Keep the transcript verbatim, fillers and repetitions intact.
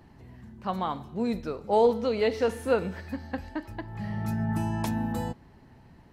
Tamam, buydu, oldu, yaşasın.